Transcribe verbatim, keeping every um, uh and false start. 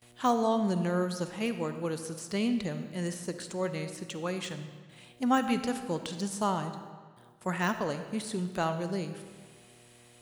How long the nerves of Hayward would have sustained him in this extraordinary situation, it might be difficult to decide, for happily he soon found relief.